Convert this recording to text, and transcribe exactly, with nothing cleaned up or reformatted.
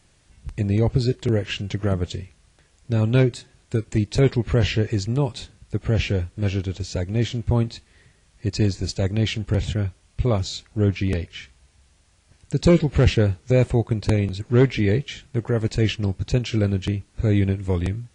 in the opposite direction to gravity. Now note that the total pressure is not the pressure measured at a stagnation point, it is the stagnation pressure plus rho G H. The total pressure therefore contains rho G H, the gravitational potential energy per unit volume,